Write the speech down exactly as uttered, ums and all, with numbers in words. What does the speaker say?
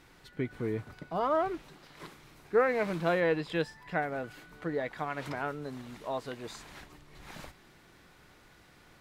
Speak for you. Um, growing up in Telluride, it's just kind of pretty iconic mountain, and also just